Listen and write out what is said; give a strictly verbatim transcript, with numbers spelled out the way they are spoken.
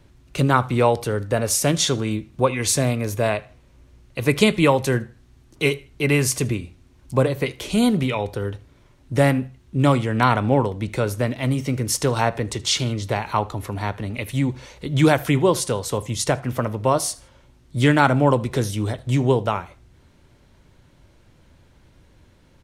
cannot be altered, then essentially what you're saying is that if it can't be altered, it, it is to be. But if it can be altered, then no, you're not immortal, because then anything can still happen to change that outcome from happening. If you you have free will still, so if you stepped in front of a bus, you're not immortal because you ha- you will die.